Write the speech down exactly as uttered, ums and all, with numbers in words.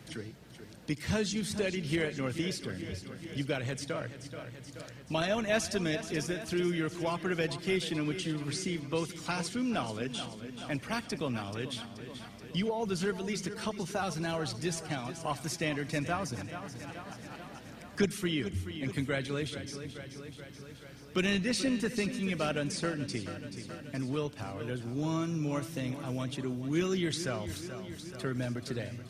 Because you've studied here at Northeastern, you've got a head start. My own estimate is that through your cooperative education, in which you've received both classroom knowledge and practical knowledge, you all deserve at least a couple thousand hours discount off the standard ten thousand. Good for you, and congratulations. But in addition to thinking about uncertainty and willpower, there's one more thing I want you to will yourself to remember today.